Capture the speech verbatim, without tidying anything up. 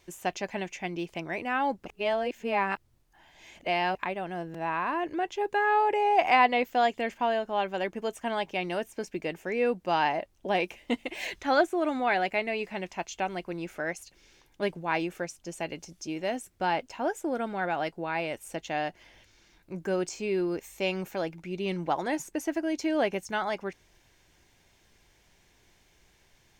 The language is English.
is such a kind of trendy thing right now. But really, yeah, I don't know that much about it, and I feel like there's probably like a lot of other people. It's kind of like, yeah, I know it's supposed to be good for you, but like, tell us a little more. Like, I know you kind of touched on like when you first, like why you first decided to do this, but tell us a little more about like why it's such a go-to thing for like beauty and wellness specifically too. Like, it's not like we're